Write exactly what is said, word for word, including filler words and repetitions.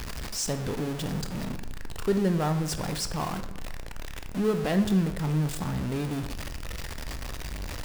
said the old gentleman, twiddling round his wife's card. "You are bent on becoming a fine lady."